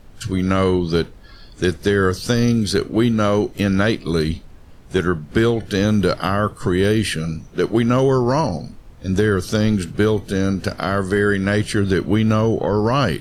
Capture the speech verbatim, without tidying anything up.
We know that that there are things that we know innately that are built into our creation that we know are wrong. And there are things built into our very nature that we know are right.